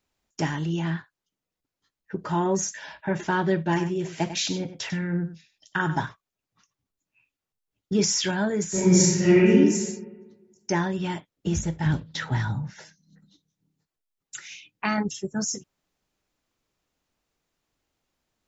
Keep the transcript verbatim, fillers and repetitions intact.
Dahlia, who calls her father by the affectionate term Abba. Yisrael is in his thirties. Dahlia is about twelve. And for those of